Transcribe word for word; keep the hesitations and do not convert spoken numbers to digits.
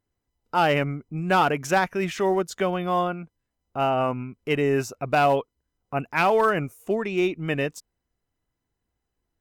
I am not exactly sure what's going on. Um, it is about an hour and forty-eight minutes.